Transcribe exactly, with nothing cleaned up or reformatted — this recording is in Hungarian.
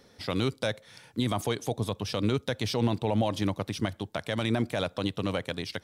nőttek, nyilván fokozatosan nőttek, és onnantól a marginokat is meg tudták emelni, nem kellett annyit a növekedésre